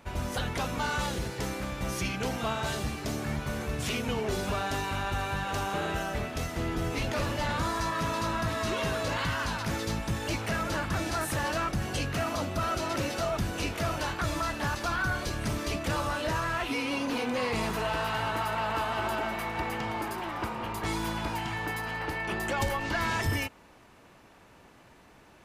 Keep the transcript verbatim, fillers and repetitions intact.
Saan ka man, sino man, sino man, ikaw na. Ikaw na ang masarap, ikaw ang paborito, ikaw na ang matapang, ikaw ang lahing Ginebra. Ikaw ang lahing